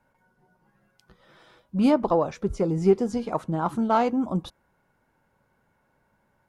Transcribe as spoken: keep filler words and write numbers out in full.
Bierbrauer spezialisierte sich auf Nervenleiden und